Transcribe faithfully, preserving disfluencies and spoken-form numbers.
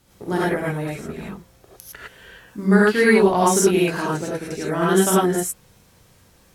let it run away from you. Mercury will also be in conflict with Uranus on this